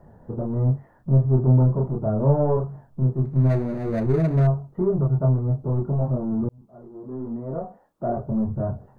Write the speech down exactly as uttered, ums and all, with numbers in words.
Yo también necesito un buen computador, necesito una buena diadema, ¿sí? Entonces también estoy como reuniendo algo de dinero para comenzar.